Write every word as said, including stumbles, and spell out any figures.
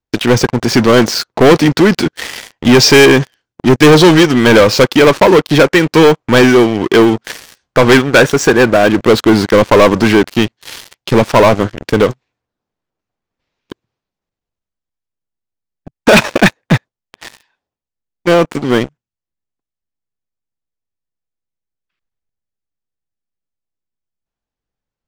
se tivesse acontecido antes com outro intuito, ia ser, ia ter resolvido melhor. Só que ela falou que já tentou, mas eu, eu talvez não desse essa seriedade para as coisas que ela falava do jeito que, que ela falava, entendeu? Não, tudo bem.